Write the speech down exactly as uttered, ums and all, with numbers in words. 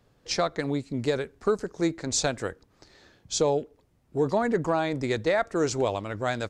chuck and we can get it perfectly concentric. So we're going to grind the adapter as well. I'm going to grind the